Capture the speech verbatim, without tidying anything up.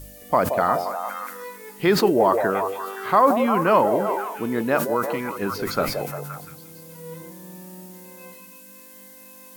podcast. Hazel Walker, how do you know when your networking is successful?